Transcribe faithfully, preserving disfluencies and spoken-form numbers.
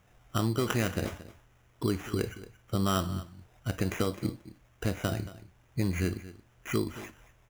Amgylchiadau, gweithwyr, fy mam, ac yn tlodi, pethau, unrhyw, drws.